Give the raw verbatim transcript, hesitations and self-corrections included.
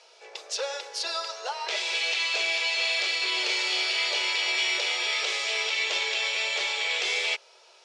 Turn to light.